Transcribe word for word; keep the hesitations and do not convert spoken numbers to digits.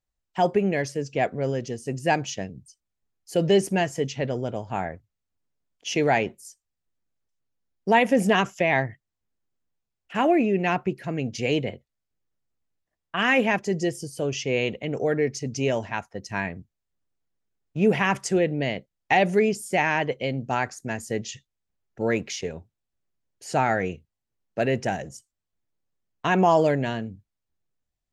helping nurses get religious exemptions. So this message hit a little hard. She writes, life is not fair. How are you not becoming jaded? I have to disassociate in order to deal half the time. You have to admit, every sad inbox message breaks you. Sorry, but it does. I'm all or none.